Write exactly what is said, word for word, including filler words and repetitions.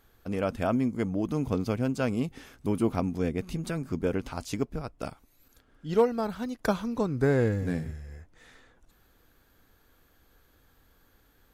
아니라 대한민국의 모든 건설 현장이 노조 간부에게 팀장 급여를 다 지급해왔다. 이럴만 하니까 한 건데. 네.